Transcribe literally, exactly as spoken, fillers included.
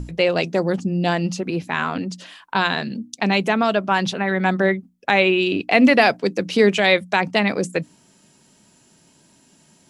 They like, there was none to be found. Um, and I demoed a bunch. And I remember I ended up with the Pure Drive. Back then it was the